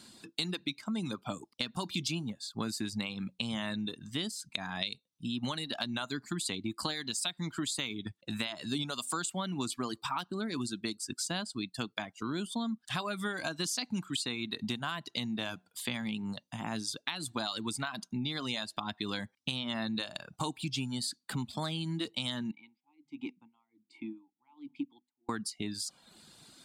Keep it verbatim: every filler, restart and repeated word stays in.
end up becoming the Pope. And Pope Eugenius was his name. And this guy, he wanted another crusade. He declared a second crusade that, you know, the first one was really popular. It was a big success. We took back Jerusalem. However, uh, the second crusade did not end up faring as as well. It was not nearly as popular. And uh, Pope Eugenius complained and, and tried to get Bernard to rally people towards his